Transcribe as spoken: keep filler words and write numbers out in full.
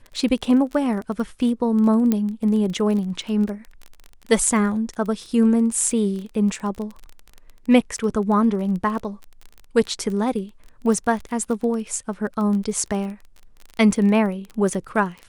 she became aware of a feeble moaning in the adjoining chamber, the sound of a human sea in trouble, mixed with a wandering babble, which to Letty was but as the voice of her own despair, and to Mary was a cry